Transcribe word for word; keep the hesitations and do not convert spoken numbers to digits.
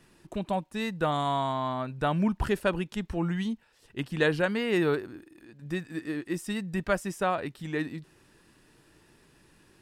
contenté d'un, d'un moule préfabriqué pour lui et qu'il a jamais euh, dé- essayé de dépasser ça et qu'il a...